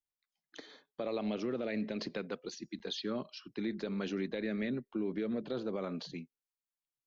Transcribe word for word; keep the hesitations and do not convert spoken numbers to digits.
Per a la mesura de la intensitat de precipitació s'utilitzen majoritàriament pluviòmetres de balancí.